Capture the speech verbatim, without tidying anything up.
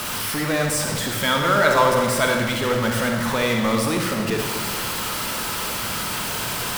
Freelance to founder. As always, I'm excited to be here with my friend Clay Mosley from Git.